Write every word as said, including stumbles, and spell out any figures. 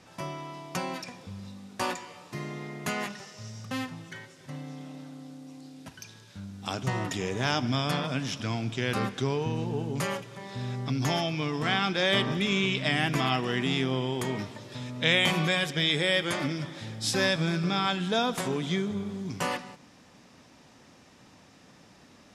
I don't get out much, don't get a go. I'm home around at me and my radio. Ain't misbehaving, saving my love for you.